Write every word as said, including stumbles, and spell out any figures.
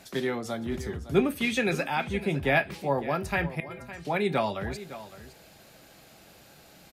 videos on YouTube. LumaFusion is an app you can get for a one-time payment of twenty dollars.